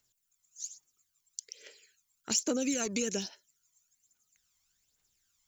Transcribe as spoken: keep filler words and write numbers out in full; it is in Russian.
Останови обеда.